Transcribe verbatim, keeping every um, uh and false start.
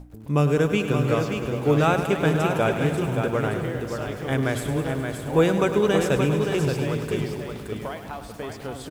मगरबी गंगा कोलार के पैंती गादियाँ जो हिंद बढ़ाएं ऐ मैसूर कोयम्बटूर ऐ सलीम के